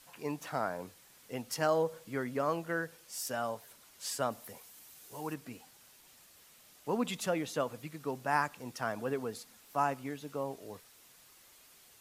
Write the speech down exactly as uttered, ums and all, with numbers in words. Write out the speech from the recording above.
in time and tell your younger self something, what would it be? What would you tell yourself if you could go back in time, whether it was five years ago or